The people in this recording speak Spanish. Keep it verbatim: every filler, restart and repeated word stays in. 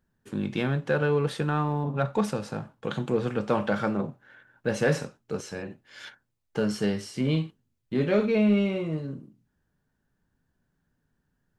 definitivamente ha revolucionado las cosas. O sea, por ejemplo, nosotros lo estamos trabajando gracias a eso. Entonces, entonces sí, yo creo que